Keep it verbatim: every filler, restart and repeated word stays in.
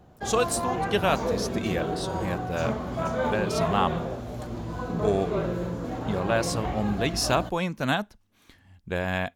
Så ett stort grattis till er som heter Läsa namn. Och jag läser om Lisa på internet. Det